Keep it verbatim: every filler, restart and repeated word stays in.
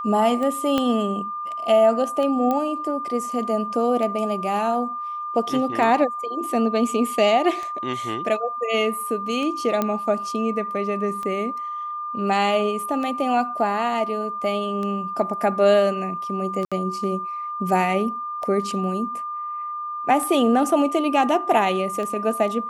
Mas assim, é, eu gostei muito, Cristo Redentor é bem legal. Um pouquinho Uhum, caro, assim, sendo bem sincera, uhum, para você subir, tirar uma fotinha e depois já descer. Mas também tem o aquário, tem Copacabana, que muita gente vai, curte muito. Mas assim, não sou muito ligada à praia. Se você gostar de